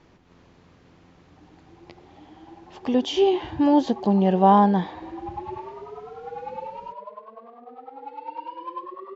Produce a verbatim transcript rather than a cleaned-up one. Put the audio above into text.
включи музыку нирвана